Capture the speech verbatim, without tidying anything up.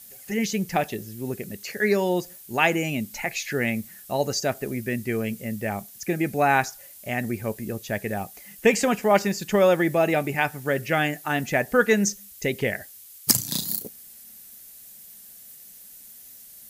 finishing touches as we look at materials, lighting, and texturing, all the stuff that we've been doing in Down. It's going to be a blast, and we hope that you'll check it out. Thanks so much for watching this tutorial, everybody. On behalf of Red Giant, I'm Chad Perkins. Take care.